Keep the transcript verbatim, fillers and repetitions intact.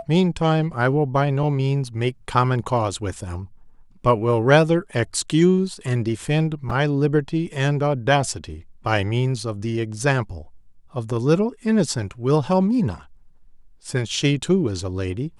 Meantime, I will by no means make common cause with them, but will rather excuse and defend my liberty and audacity by means of the example of the little innocent Wilhelmina, since she too is a lady,